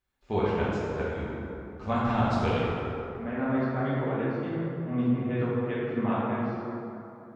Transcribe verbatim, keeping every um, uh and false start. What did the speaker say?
Mein Name ist Dani Kowalewski und ich bin Head of Capital Markets